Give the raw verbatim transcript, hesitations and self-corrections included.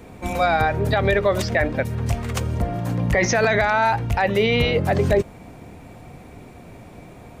जा मेरे को अभी स्कैन कर। कैसा लगा अली? अली